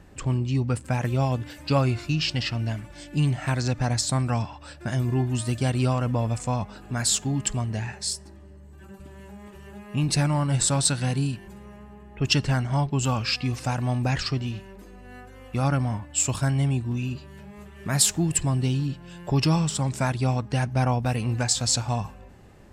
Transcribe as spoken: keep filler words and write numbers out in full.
تندی و به فریاد جای خیش نشاندم این هرزه پرستان را و امروز دگر یار با وفا مسکوت مانده است. این تن آن احساس غریب، تو چه تنها گذاشتی و فرمانبر شدی؟ یار ما سخن نمیگویی؟ مسکوت مانده ای؟ کجاست آن فریاد در برابر این وسوسه ها؟